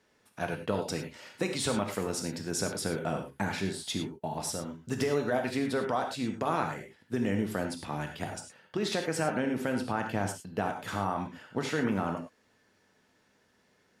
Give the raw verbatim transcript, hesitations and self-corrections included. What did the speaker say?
at adulting. Thank you so much for listening to this episode of Ashes to Awesome. The Daily Gratitudes are brought to you by the No New Friends Podcast. Please check us out, no new friends podcast dot com. We're streaming on